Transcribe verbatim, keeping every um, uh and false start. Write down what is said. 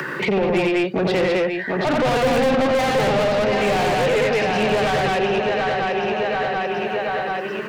मोदी मुझे और बॉलीवुड में बहुत